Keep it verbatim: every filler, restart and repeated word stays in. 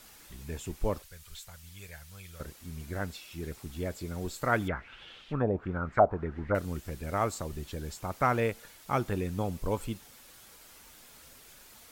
de suport pentru stabilirea noilor imigranți și refugiați în Australia, unele finanțate de guvernul federal sau de cele statale, altele non-profit,